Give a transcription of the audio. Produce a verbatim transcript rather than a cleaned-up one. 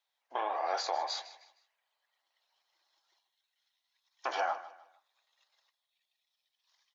Restaurants. Ja.